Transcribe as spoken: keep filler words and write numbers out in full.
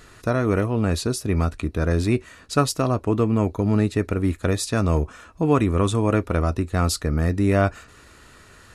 Starajú reholné sestry matky Terezy sa stala podobnou komunite prvých kresťanov, hovorí v rozhovore pre vatikánske médiá